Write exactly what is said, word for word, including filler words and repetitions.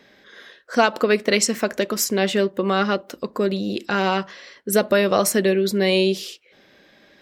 chlápkovi, který se fakt jako snažil pomáhat okolí a zapojoval se do různých